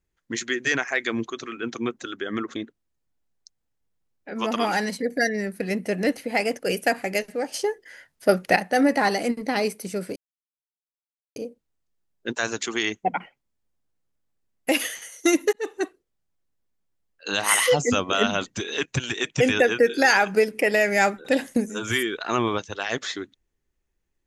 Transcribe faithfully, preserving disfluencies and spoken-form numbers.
مش بايدينا حاجه من كتر الانترنت اللي بيعملوا فينا ما الفتره هو اللي انا شايفة ان في الانترنت في حاجات كويسة وحاجات وحشة، فبتعتمد على انت عايز تشوف ايه. انت عايزه تشوفي ايه؟ بصراحة. على حسب. انت هت... انت اللي انت انت اللي بتتلاعب بالكلام يا عبد العزيز. لذيذ. انا ما بتلاعبش.